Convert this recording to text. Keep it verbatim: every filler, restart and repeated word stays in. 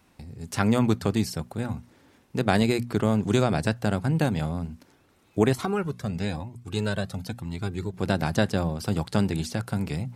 작년부터도 있었고요. 근데 만약에 그런 우려가 맞았다라고 한다면 올해 삼월부터인데요. 우리나라 정책 금리가 미국보다 낮아져서 역전되기 시작한 게